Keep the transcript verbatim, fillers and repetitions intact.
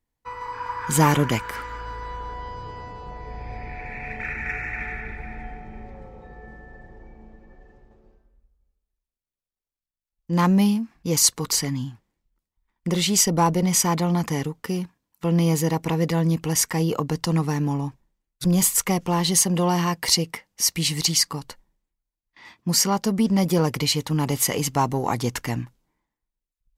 Zárodek. Nami je spocený. Drží se bábiny sádalnaté ruky, vlny jezera pravidelně pleskají o betonové molo. Z městské pláže sem doléhá křik, spíš vřískot. Musela to být neděle, když je tu na dece i s bábou a dětkem.